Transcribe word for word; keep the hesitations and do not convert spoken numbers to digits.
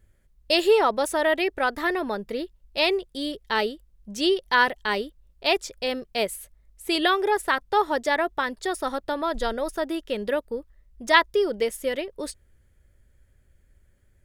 ଏହି ଅବସରରେ ପ୍ରଧାନମନ୍ତ୍ରୀ ଏନ୍‌ଇଆଇ-ଜିଆର୍‌ଆଇ ଏଚ୍.ଏମ୍.ଏସ୍. ଶିଲଂର ସାତ ହଜାର ପାଞ୍ଚ ଶହ ତମ ଜନୌଷଧି କେନ୍ଦ୍ରକୁ ଜାତି ଉଦ୍ଦେଶ୍ୟରେ ଉସ୍